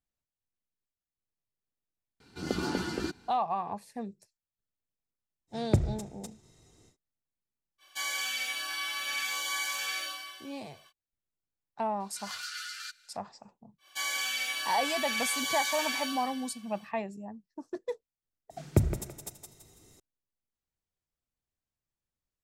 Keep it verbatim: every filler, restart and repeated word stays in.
اه اه آه، فهمت. امم امم امم. اه صح، صح صح. أأيدك، بس يمكن عشان أنا بحب مروان موسى فبتحيز يعني.